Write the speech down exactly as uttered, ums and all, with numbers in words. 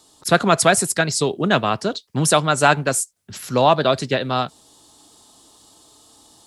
zwei Komma zwei ist jetzt gar nicht so unerwartet. Man muss ja auch mal sagen, dass Floor bedeutet ja immer